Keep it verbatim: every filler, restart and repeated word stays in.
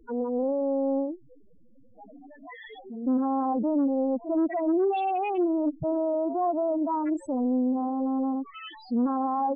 நாடு நீக்கும் கண்ணே நீ போக வேண்டாம் சொன்ன